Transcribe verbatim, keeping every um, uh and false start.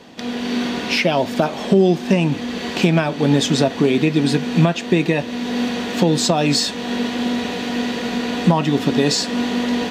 shelf. That whole thing came out when this was upgraded. It was a much bigger full-size module for this.